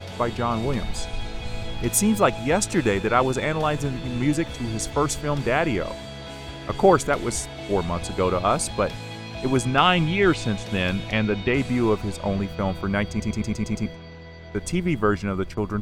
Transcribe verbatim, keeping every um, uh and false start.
by John Williams. It seems like yesterday that I was analyzing the music to his first film, Daddy-O. Of course, that was four months ago to us, but it was nine years since then and the debut of his only film for nineteen the T V version of the children's